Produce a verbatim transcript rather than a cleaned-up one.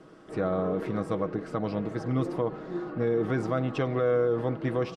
Finansowa tych samorządów jest mnóstwo wyzwań i ciągle wątpliwości.